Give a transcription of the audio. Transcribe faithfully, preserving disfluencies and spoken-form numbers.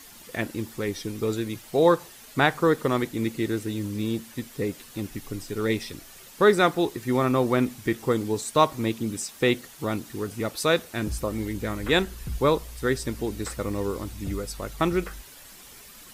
and inflation. Those are the four macroeconomic indicators that you need to take into consideration. For example, if you want to know when Bitcoin will stop making this fake run towards the upside and start moving down again, well, it's very simple. Just head on over onto the U S five hundred.